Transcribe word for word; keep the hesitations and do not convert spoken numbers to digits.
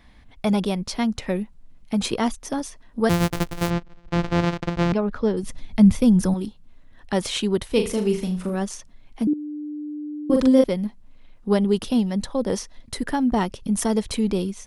and again thanked her, and she asked us what our clothes and things only, as she would fix everything for us, and would live in, when we came and told us to come back inside of two days.